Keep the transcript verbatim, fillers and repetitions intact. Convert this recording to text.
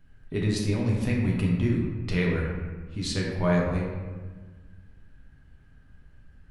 "It is the only thing we can do, Taylor," he said quietly.